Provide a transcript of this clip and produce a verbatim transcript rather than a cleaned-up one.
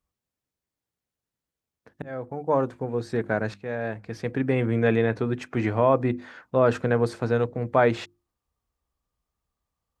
É, eu concordo com você, cara. Acho que é, que é sempre bem-vindo ali, né? Todo tipo de hobby. Lógico, né? Você fazendo com paixão.